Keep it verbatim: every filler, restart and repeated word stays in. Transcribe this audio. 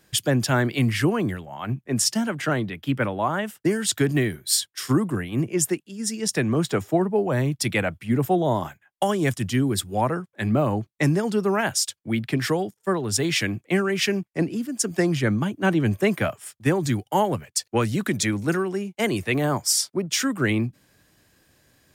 Spend time enjoying your lawn instead of trying to keep it alive? There's good news. TruGreen is the easiest and most affordable way to get a beautiful lawn. All you have to do is water and mow, and they'll do the rest. Weed control, fertilization, aeration, and even some things you might not even think of. They'll do all of it, while you can do literally anything else. With TruGreen,